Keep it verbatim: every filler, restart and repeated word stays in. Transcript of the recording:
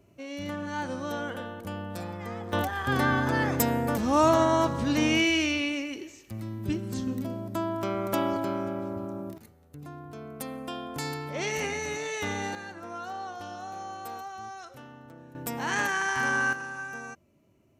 In other words, oh, please be true. In other words, I